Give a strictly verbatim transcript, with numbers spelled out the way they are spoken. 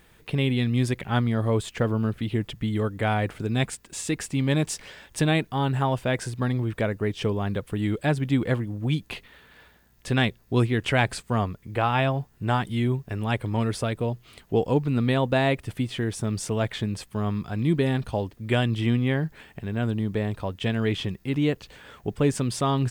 Canadian music. I'm your host, Trevor Murphy, here to be your guide for the next sixty minutes. Tonight on Halifax is Burning, we've got a great show lined up for you, as we do every week. Tonight, we'll hear tracks from Guile, Not You, and Like a Motorcycle. We'll open the mailbag to feature some selections from a new band called Gun Junior and another new band called Generation Idiot. We'll play some songs